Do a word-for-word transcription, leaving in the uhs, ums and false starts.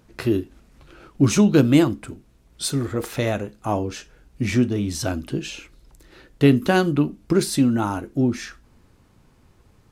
que o julgamento se refere aos judaizantes, tentando pressionar os